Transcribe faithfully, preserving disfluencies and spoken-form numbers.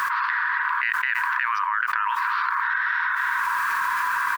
It, it, it was hard to pedal.